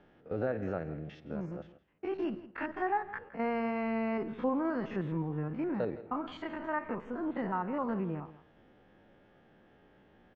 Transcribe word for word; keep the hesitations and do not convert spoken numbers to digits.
özel dizayn edilmiş lensler. Peki katarak e, sorununa da çözüm buluyor değil mi? Tabii. Ama kişide katarak yoksa da bu tedavi olabiliyor.